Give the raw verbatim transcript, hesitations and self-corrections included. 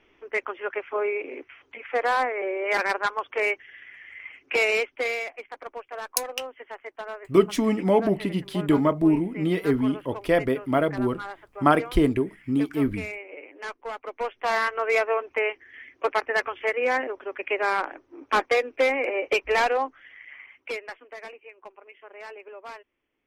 considero que foi frutífera e agardamos que que este esta proposta de acordo se aceptada do chunyi maubuki gikido maburu ni ewi okebe marabur markendo ni ewi na coa proposta no día de onte por parte da Consellería, eu creo que queda patente e, e claro que na Xunta de Galicia un compromiso real e global